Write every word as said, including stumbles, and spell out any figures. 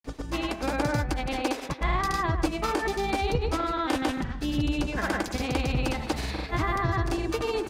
Happy birthday, happy birthday, happy birthday.